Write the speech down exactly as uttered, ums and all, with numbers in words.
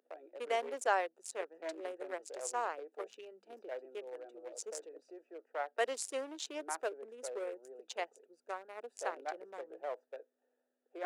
She then desired the servant to lay the rest aside, for she intended to give them to her sisters. But as soon as she had spoken these words, the chest was gone out of sight in a moment.